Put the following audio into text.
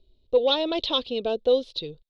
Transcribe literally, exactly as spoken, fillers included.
But why am I talking about those two?